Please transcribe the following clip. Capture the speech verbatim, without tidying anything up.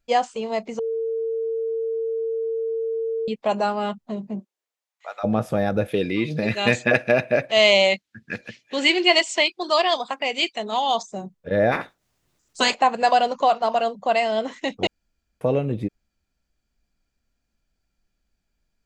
E assim, um episódio pra dar uma. Pra dar uma sonhada feliz, né? É. Inclusive, um dia desse aí com Dorama, você acredita? Nossa. É? Sonhei que tava namorando, core- namorando coreana. Falando disso.